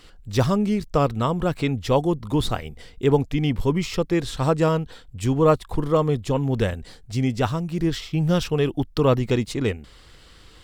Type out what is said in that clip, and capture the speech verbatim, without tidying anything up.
জাহাঙ্গীর তাঁর নাম রাখেন জগৎ গোসাইন এবং তিনি ভবিষ্যতের শাহজাহান, যুবরাজ খুররমের জন্ম দেন, যিনি জাহাঙ্গীরের সিংহাসনের উত্তরাধিকারী ছিলেন।